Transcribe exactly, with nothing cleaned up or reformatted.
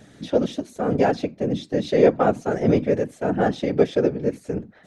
Çalışırsan, gerçekten işte şey yaparsan, emek verirsen her şeyi başarabilirsin.